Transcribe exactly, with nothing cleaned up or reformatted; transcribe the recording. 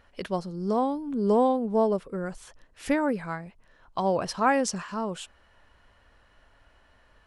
It was a long, long wall of earth, very high, oh, as high as a house.